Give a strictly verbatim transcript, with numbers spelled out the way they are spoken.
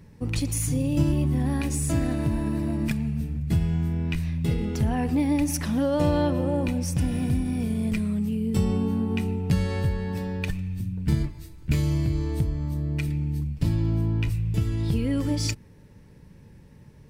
Hoped you'd see the sun. The darkness closed in on you. You wish